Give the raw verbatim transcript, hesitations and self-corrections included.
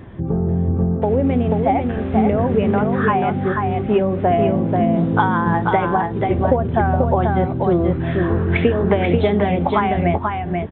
For women in tech, no, we're not hired to fill the uh, diversity quota or just to fill the gender requirement.